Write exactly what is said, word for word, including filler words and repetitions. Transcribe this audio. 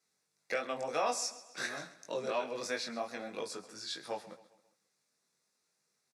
Geht nochmal Gas? Ja. Oder aber das erst im Nachhinein hören. Das ist, ich hoffe,